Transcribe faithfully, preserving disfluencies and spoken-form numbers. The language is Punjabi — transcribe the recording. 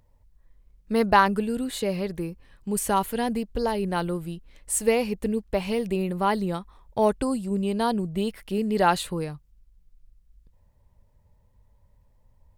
ਮੈਂ ਬੇਂਗਲੁਰੂ ਸ਼ਹਿਰ ਦੇ ਮੁਸਾਫਰਾਂ ਦੀ ਭਲਾਈ ਨਾਲੋਂ ਵੀ ਸਵੈ ਹਿੱਤ ਨੂੰ ਪਹਿਲ ਦੇਣ ਵਾਲੀਆਂ ਆਟੋ ਯੂਨੀਅਨਾਂ ਨੂੰ ਦੇਖ ਕੇ ਨਿਰਾਸ਼ ਹੋਇਆ